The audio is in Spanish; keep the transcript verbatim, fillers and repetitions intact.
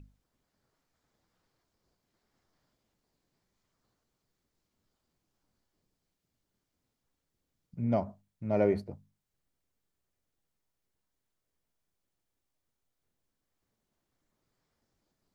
No, no la he visto.